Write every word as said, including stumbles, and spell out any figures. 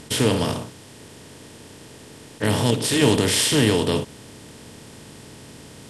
射嘛，然后基友的室友的